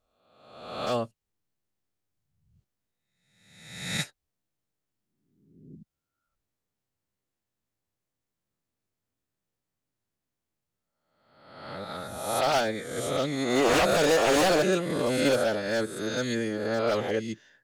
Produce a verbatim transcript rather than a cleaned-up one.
اه. اه. الحاجات الحاجات الوحيدة الموجودة فعلا هي بتسمي الحاجات دي.